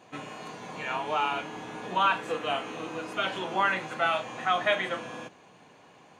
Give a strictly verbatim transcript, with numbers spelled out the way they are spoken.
You know, uh, lots of them with special warnings about how heavy the